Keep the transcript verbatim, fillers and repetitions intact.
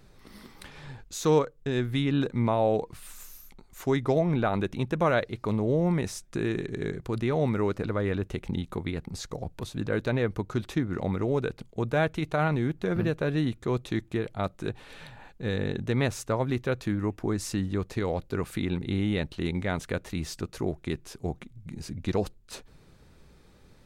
så vill Mao f- få igång landet, inte bara ekonomiskt eh, på det området eller vad gäller teknik och vetenskap och så vidare, utan även på kulturområdet. Och där tittar han ut över mm. detta rike och tycker att eh, det mesta av litteratur och poesi och teater och film är egentligen ganska trist och tråkigt och grått.